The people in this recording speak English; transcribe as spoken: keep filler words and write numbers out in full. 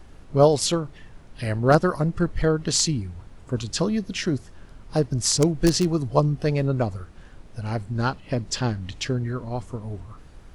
Well, sir, I am rather unprepared to see you, for to tell you the truth, I've been so busy with one thing and another that I've not had time to turn your offer over.